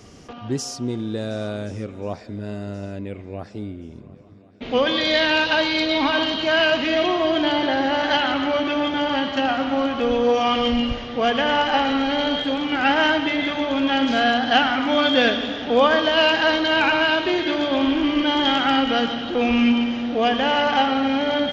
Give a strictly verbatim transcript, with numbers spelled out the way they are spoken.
بسم الله الرحمن الرحيم قل يا أيها الكافرون لا أعبد ما تعبدون ولا أنتم عابدون ما أعبد ولا أنا عابد ما عبدتم ولا أنتم